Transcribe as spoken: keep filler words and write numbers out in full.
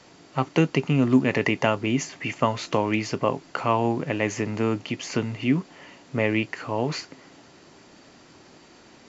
after taking a look at the database we found stories about Carl Alexander Gibson Hill Mary Klass